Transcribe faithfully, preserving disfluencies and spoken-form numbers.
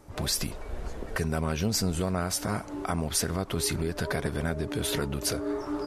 pustii. Când am ajuns în zona asta, am observat o siluetă care venea de pe o străduță.